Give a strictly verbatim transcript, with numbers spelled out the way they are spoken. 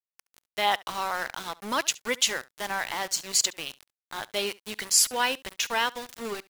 that are uh, much richer than our ads used to be. Uh, they you can swipe and travel through a